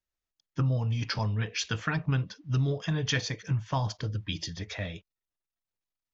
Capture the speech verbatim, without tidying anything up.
The more neutron-rich the fragment, the more energetic and faster the beta decay.